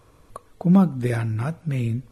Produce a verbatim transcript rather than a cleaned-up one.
කුමක්ද යන්නත් මෙයින්